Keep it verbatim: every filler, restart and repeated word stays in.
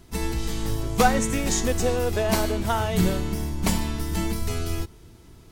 Weiß, die Schnitte werden heilen.